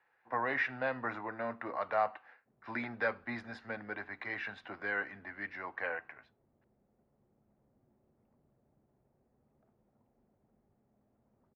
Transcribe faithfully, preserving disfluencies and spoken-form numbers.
Operation members were known to adopt cleaned-up businessman modifications to their individual characters.